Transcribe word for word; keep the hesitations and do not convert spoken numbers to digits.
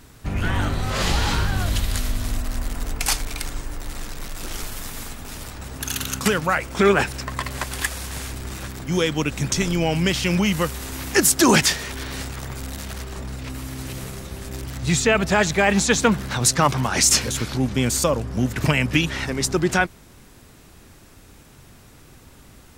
Clear right, clear left. You able to continue on mission, Weaver? Let's do it! Did you sabotage the guidance system? I was compromised. Guess we're through being subtle. Move to plan B. There may still be time.